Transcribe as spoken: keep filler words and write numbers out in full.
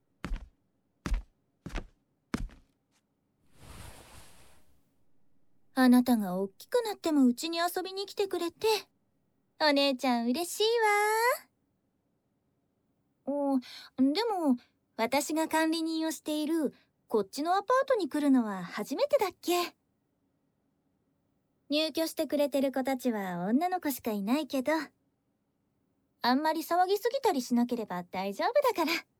あなたが大きくなってもうちに遊びに来てくれて、お姉ちゃん嬉しいわ。お、でも私が管理人をしているこっちのアパートに来るのは初めてだっけ？入居してくれてる子たちは女の子しかいないけど、あんまり騒ぎすぎたりしなければ大丈夫だから。